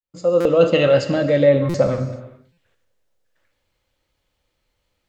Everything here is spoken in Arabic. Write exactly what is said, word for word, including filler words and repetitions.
صدى دلوقتي غير اسماء جلال مثلا.